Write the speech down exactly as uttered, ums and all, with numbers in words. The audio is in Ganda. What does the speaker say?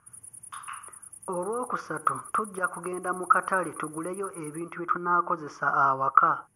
Olwokusatu tujja kugenda mu katale tuguleyo ebintu bye tunaakozesa awaka.